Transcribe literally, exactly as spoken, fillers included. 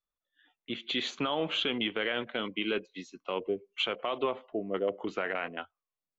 I wcisnąwszy mi w rękę bilet wizytowy, przepadła w półmroku zarania.